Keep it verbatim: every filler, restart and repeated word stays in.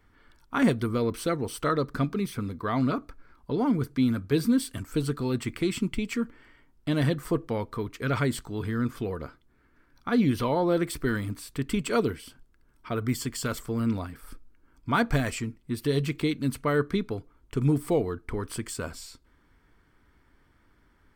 I have developed several startup companies from the ground up, along with being a business and physical education teacher and a head football coach at a high school here in Florida. I use all that experience to teach others how to be successful in life. My passion is to educate and inspire people to move forward towards success.